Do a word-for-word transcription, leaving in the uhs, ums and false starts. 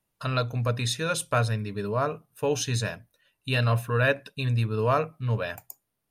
En la competició d'espasa individual fou sisè, i en el floret individual novè.